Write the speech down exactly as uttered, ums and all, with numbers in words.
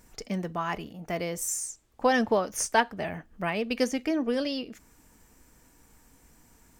in the body that is quote unquote stuck there, right? Because you can really